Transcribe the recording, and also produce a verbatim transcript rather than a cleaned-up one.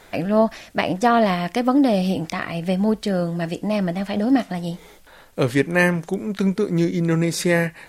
Bạn Lô, bạn cho là cái vấn đề hiện tại về môi trường mà Việt Nam mình đang phải đối mặt là gì? Ở Việt Nam cũng tương tự như Indonesia,